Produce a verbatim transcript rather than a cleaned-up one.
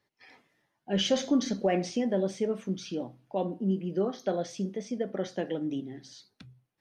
Això és conseqüència de la seva funció com inhibidors de la síntesi de prostaglandines.